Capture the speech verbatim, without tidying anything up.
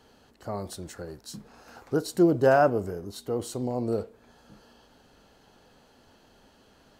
concentrates. Let's do a dab of it. Let's throw some on the